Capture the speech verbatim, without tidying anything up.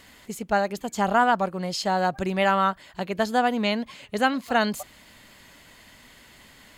participar d'aquesta xerrada per conèixer de primera mà aquest esdeveniment és en Francesc